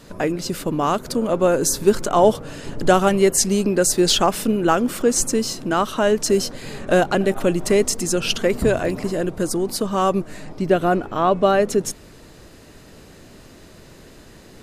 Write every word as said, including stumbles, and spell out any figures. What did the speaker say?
Eigentliche Vermarktung, aber es wird auch daran jetzt liegen, dass wir es schaffen, langfristig, nachhaltig äh, an der Qualität dieser Strecke eigentlich eine Person zu haben, die daran arbeitet.